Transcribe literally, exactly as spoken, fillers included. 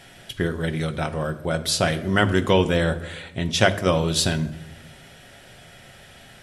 spirit radio dot org website. Remember to go there and check those. And